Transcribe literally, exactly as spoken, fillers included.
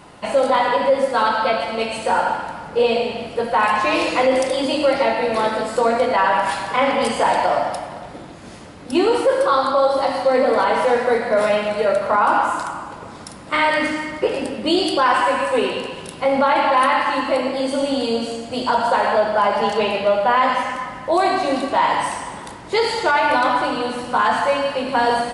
so that it does not get mixed up in the factory and it's easy for everyone to sort it out and recycle. Use the compost as fertilizer for growing your crops and be plastic free. And by that, you can easily use the upcycled biodegradable bags or jute bags. Just try not to use plastic because